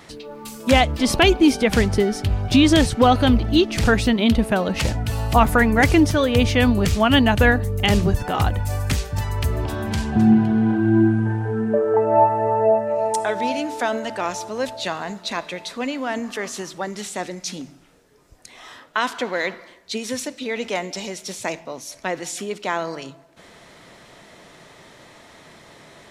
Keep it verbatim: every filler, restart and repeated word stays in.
Yet, despite these differences, Jesus welcomed each person into fellowship, offering reconciliation with one another and with God. A reading from the Gospel of John, chapter twenty-one, verses one to seventeen. Afterward, Jesus appeared again to his disciples by the Sea of Galilee.